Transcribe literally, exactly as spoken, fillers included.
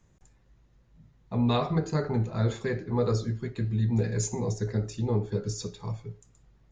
Am Nachmittag nimmt Alfred immer das übrig gebliebene Essen aus der Kantine und fährt es zur Tafel.